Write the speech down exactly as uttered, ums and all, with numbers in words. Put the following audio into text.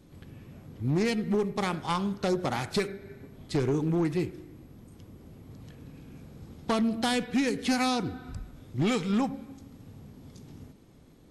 miên buôn pram ong tới bà trực chỉ rương mùi gì phần tay phía trơn lượt lúc